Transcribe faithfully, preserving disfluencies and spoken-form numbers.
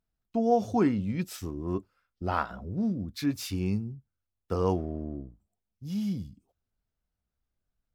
多会于此，览物之情，得无异乎？